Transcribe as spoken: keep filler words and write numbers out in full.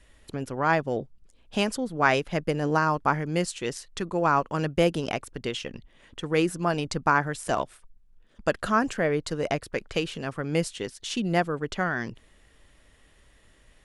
arrival, Hansel's wife had been allowed by her mistress to go out on a begging expedition to raise money to buy herself. But contrary to the expectation of her mistress, she never returned.